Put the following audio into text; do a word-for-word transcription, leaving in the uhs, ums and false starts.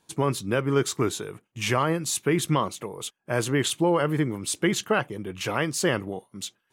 month's Nebula exclusive, Giant Space Monsters, as we explore everything from Space Kraken to giant sandworms.